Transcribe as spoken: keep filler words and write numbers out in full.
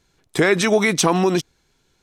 돼지고기 전문